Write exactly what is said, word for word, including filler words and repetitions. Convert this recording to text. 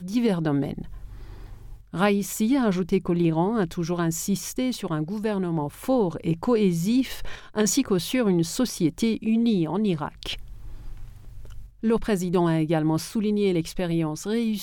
divers domaines. Raïssi a ajouté que l'Iran a toujours insisté sur un gouvernement fort et cohésif, ainsi que sur une société unie en Irak. Le président a également souligné l'expérience réussie